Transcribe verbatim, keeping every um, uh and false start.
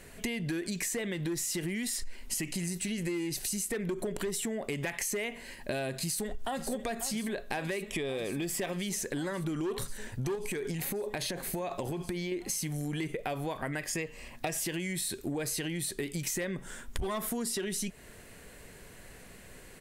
de X M et de Sirius, c'est qu'ils utilisent des systèmes de compression et d'accès euh, qui sont incompatibles avec euh, le service l'un de l'autre. Donc euh, il faut à chaque fois repayer si vous voulez avoir un accès à Sirius ou à Sirius X M. Pour info, Sirius X M